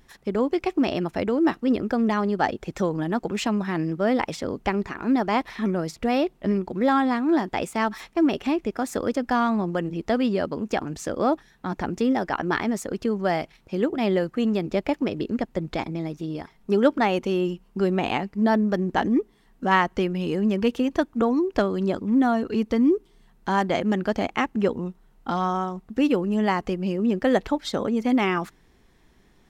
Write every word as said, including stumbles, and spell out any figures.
Thì đối với các mẹ mà phải đối mặt với những cơn đau như vậy thì thường là nó cũng song hành với lại sự căng thẳng nè bác, rồi stress, ừ, cũng lo lắng là tại sao các mẹ khác thì có sữa cho con mà mình thì tới bây giờ vẫn chậm sữa, à, thậm chí là gọi mãi mà sữa chưa về. Thì lúc này lời khuyên dành cho các mẹ biển gặp tình trạng này là gì ạ? Những lúc này thì người mẹ nên bình tĩnh và tìm hiểu những cái kiến thức đúng từ những nơi uy tín à, để mình có thể áp dụng. Uh, ví dụ như là tìm hiểu những cái lịch hút sữa như thế nào.